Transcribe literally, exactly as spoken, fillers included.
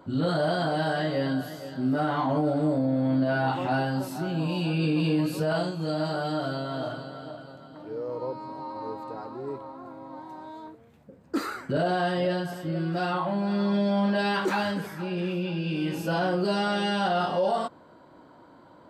لا يسمعون حسيسها يا رب يفتح عليك لا يسمعون حسيسها